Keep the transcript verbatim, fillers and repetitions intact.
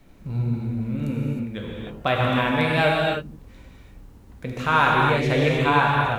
อืมเดี๋ยวไปทำงานไม่ก็เป็นทาสไอ้เหี้ยใช้เยี่ยงทาส